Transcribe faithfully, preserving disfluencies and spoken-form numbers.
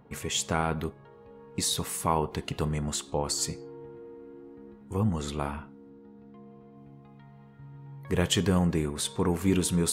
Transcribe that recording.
manifestado e só falta que tomemos posse. Vamos lá. Gratidão, Deus, por ouvir os meus